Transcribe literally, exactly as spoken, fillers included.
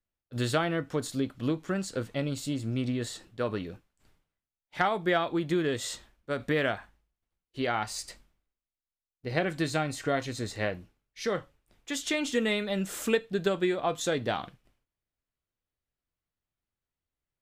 Designer puts leaked blueprints of N E C's Medius W. How about we do this, but better? He asked. The head of design scratches his head. Sure, just change the name and flip the W upside down.